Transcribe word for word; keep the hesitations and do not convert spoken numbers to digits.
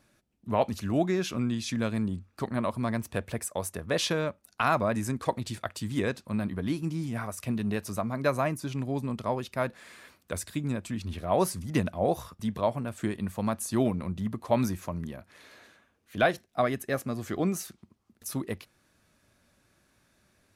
überhaupt nicht logisch und die Schülerinnen, die gucken dann auch immer ganz perplex aus der Wäsche, aber die sind kognitiv aktiviert und dann überlegen die, ja, was könnte denn der Zusammenhang da sein zwischen Rosen und Traurigkeit? Das kriegen die natürlich nicht raus, wie denn auch? Die brauchen dafür Informationen und die bekommen sie von mir. Vielleicht aber jetzt erstmal so für uns zu erklären.